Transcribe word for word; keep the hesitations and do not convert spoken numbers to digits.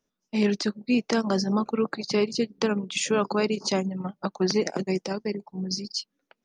Aherutse kubwira itangazamakuru ko iki ari cyo gitaramo gishobora kuba ari icya nyuma akoze agahita ahagarika umuziki